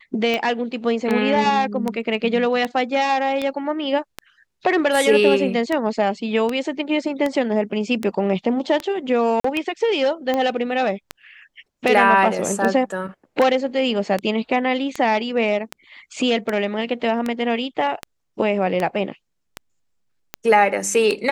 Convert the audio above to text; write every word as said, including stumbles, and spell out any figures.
de algún tipo de inseguridad, como Mm, que cree que yo le voy a fallar a ella como amiga, pero en verdad yo no tengo esa sí, intención. O sea, si yo hubiese tenido esa intención desde el principio con este muchacho, yo hubiese accedido desde la primera vez, pero no claro, pasó. Entonces, exacto. por eso te digo, o sea, tienes que analizar y ver si el problema en el que te vas a meter ahorita, pues vale la pena. Claro, sí. No,